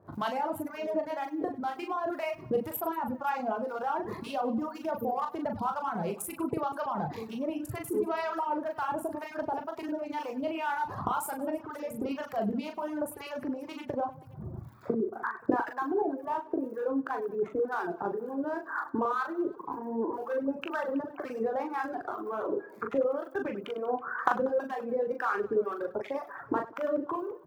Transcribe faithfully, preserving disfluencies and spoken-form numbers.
മലയാള സിനിമയിലെ തന്നെ രണ്ട് നടിമാരുടെ വ്യത്യസ്തമായ അഭിപ്രായങ്ങൾ. അതിൽ ഒരാൾ ഈ ഔദ്യോഗിക ഫോറത്തിന്റെ ഭാഗമാണ്, എക്സിക്യൂട്ടീവ് അംഗമാണ്. ഇങ്ങനെ ഇൻസെൻസിറ്റീവായുള്ള ആളുകൾ താരസംഘടനയുടെ തലപ്പത്തിരുന്നു കഴിഞ്ഞാൽ എങ്ങനെയാണ് ആ സംഘടനയ്ക്കുള്ളിലെ സ്ത്രീകൾക്ക്, ദിവ്യയെ പോലെയുള്ള സ്ത്രീകൾക്ക് നീതി കിട്ടുക? നമ്മൾ എല്ലാ സ്ത്രീകളും കണ്ടീഷനിങ് ആണ്. അതിൽ നിന്ന് മാറി മുകളിലേക്ക് വരുന്ന സ്ത്രീകളെ ഞാൻ ചേർത്ത് പിടിക്കുന്നു, അതിനുള്ള ധൈര്യം അവർ കാണിക്കുന്നുണ്ട്. പക്ഷെ മറ്റവർക്കും